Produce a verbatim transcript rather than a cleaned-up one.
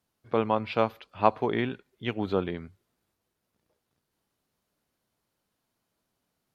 Basketballmannschaft Hapoel Jerusalem